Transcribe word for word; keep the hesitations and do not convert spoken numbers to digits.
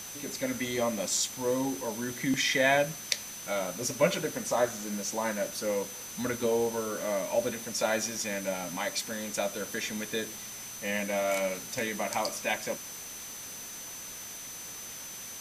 It's going to be on the Spro Uruku shad. Uh, there's a bunch of different sizes in this lineup, so I'm going to go over uh, all the different sizes and uh, my experience out there fishing with it, and uh, tell you about how it stacks up.